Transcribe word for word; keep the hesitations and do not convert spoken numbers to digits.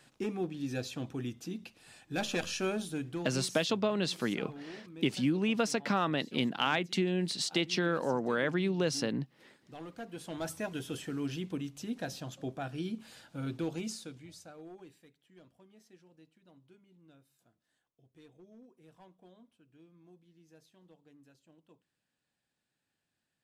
As a special bonus for you, if you leave us a comment in iTunes, Stitcher, or wherever you listen, Dans le cadre de son master de sociologie politique à Sciences Po Paris, euh, Doris Bussao effectue un premier séjour d'études en deux mille neuf au Pérou et rend compte de mobilisation d'organisations autochtones.